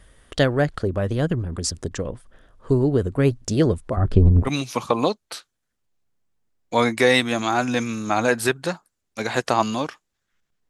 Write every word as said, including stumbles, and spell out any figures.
directly by the other members of the drove, who, with a great deal of barking and رمهم في الخلاط، وجايب يا معلم معلقة زبدة، أجي أحطها على النار